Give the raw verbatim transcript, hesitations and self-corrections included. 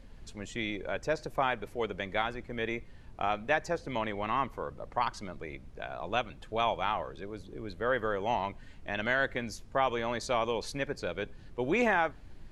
When she uh, testified before the Benghazi committee, uh, that testimony went on for approximately uh, eleven, twelve hours. It was, it was very, very long, and Americans probably only saw little snippets of it. But we have